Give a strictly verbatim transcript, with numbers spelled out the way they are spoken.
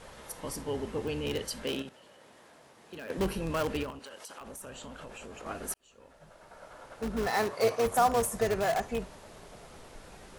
it's possible, but we need it to be, you know, looking well beyond it to other social and cultural drivers, for sure. Mm-hmm. And it, it's almost a bit of a, a few